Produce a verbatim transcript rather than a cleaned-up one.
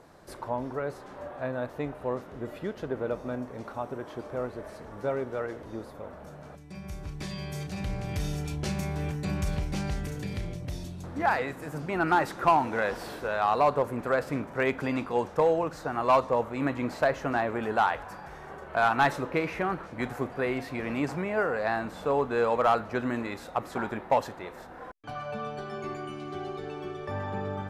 Congress, and I think for the future development in cartilage repairs it's very, very useful. Yeah, it has been a nice congress, uh, a lot of interesting preclinical talks and a lot of imaging sessions I really liked. Uh, nice location, beautiful place here in Izmir, and so the overall judgment is absolutely positive.